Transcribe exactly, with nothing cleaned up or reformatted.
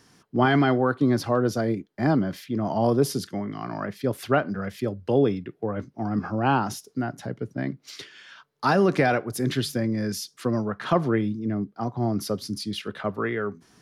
why am I working as hard as I am if, you know, all of this is going on, or I feel threatened, or I feel bullied, or, I, or I'm harassed, and that type of thing. I look at it, what's interesting is from a recovery, you know, alcohol and substance use recovery, or